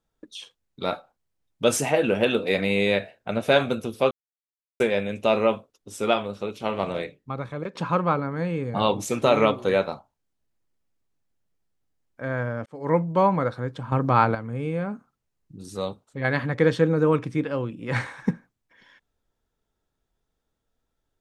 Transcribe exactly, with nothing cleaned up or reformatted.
لا، بس حلو حلو يعني. انا فاهم انت بتفكر، يعني انت قربت، بس لا ما دخلتش حرب عالميه. ما دخلتش حرب عالمية اه بس انت قربت اوكي. يا جدع. آه في اوروبا ما دخلتش حرب عالمية. بالظبط. يعني احنا كده شلنا دول كتير قوي.